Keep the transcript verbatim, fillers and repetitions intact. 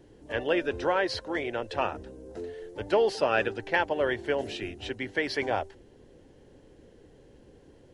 and lay the dry screen on top. The dull side of the capillary film sheet should be facing up.